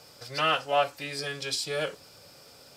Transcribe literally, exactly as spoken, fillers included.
I've not locked these in just yet.